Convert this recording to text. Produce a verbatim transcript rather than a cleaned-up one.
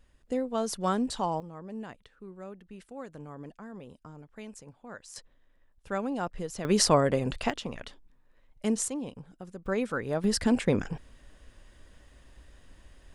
There was one tall Norman knight who rode before the Norman army on a prancing horse, throwing up his heavy sword and catching it, and singing of the bravery of his countrymen.